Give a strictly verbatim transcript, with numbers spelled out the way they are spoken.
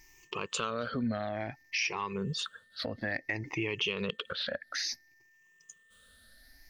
by Tarahumara shamans for their entheogenic effects.